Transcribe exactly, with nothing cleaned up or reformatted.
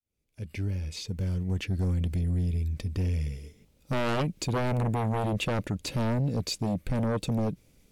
address about what you're going to be reading today. Alright, today I'm going to be reading chapter ten. It's the penultimate